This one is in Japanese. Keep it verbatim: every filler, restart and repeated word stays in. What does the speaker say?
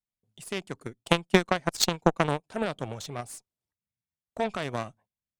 医政局研究開発振興課の田村と申します。今回は